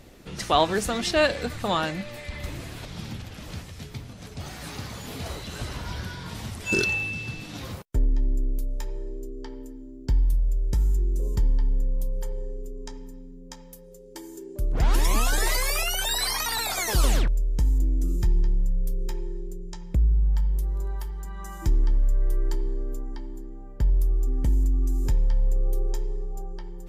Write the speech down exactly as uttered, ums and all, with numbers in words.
twelve or some shit? Come on.